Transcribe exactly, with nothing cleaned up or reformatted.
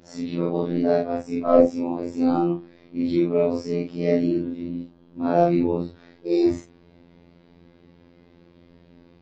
Se eu oportunidade de participar desse, esse ano e digo para você que é lindo, gente, maravilhoso. Esse